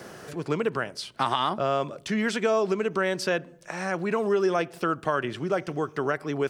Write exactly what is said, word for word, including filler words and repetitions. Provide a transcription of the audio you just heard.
with limited brands. Uh-huh. Um, two years ago, limited brands said, ah, we don't really like third parties. We like to work directly with